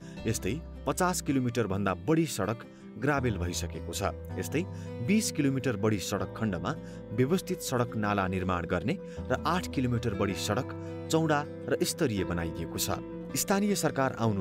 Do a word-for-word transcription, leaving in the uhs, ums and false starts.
यस्तै पचास किलोमिटर भन्दा बढी सडक ग्राभेल भइसकेको छ। यस्तै बीस किलोमिटर बढी सडक खण्डमा व्यवस्थित सडक नाला निर्माण गर्ने र आठ किलोमिटर बढी सडक चौडा र स्तरीय बनाइएको छ। स्थानीय सरकार आउनु